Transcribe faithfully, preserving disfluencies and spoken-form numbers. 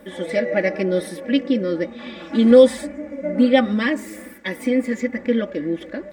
social para que nos explique y nos, de, y nos diga más a ciencia cierta qué es lo que busca.